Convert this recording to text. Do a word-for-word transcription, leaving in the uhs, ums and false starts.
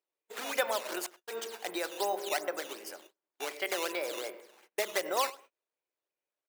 freedom of research and eco-fundamentalism. Yesterday only I read that the notion